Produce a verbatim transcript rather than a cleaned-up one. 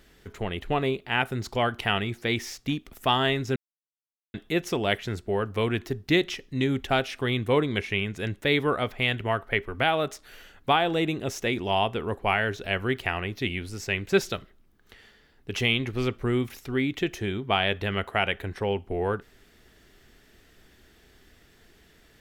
In twenty twenty, Athens-Clarke County faced steep fines and its elections board voted to ditch new touchscreen voting machines in favor of hand-marked paper ballots, violating a state law that requires every county to use the same system. The change was approved three to two by a Democratic-controlled board.